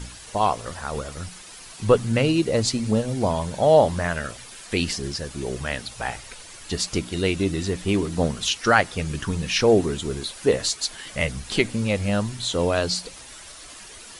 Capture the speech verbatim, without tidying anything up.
father, however, but made as he went along all manner of faces at the old man's back, gesticulated as if he were going to strike him between the shoulders with his fists, and kicking at him so as to